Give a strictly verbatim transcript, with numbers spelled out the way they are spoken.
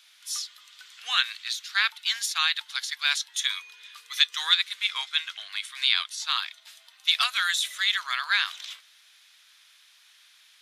One is trapped inside a plexiglass tube with a door that can be opened only from the outside. The other is free to run around.